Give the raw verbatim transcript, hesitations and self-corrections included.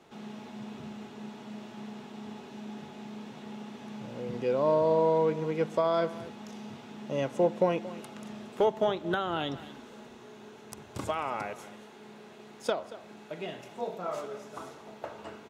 We can get all, can we get five? And four point, four point nine five. So, again, full power this time.